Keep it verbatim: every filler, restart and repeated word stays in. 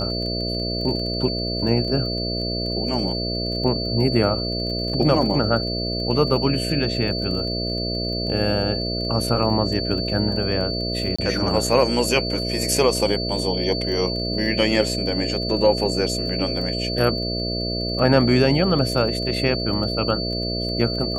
Bu, bu neydi? Pugna mı? Bu neydi ya? Pugna, Pugna, Pugna ha. O da W'suyla şey yapıyordu. Ee, hasar almaz yapıyordu kendini veya şey. Kendini hasar almaz yapıyor. Fiziksel hasar yapmaz oluyor, yapıyor. Büyüden yersin damage. Hatta daha fazla yersin büyüden damage. Ya, aynen büyüden yiyorsun da mesela işte şey yapıyorum. Mesela ben yakın